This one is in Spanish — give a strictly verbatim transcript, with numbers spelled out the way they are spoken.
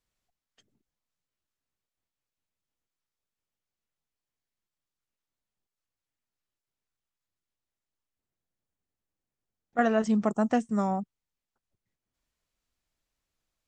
Pero las importantes no.